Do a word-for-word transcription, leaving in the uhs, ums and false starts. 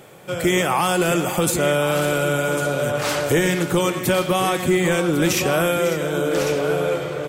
على الحسين إن كنت باكيا للشيء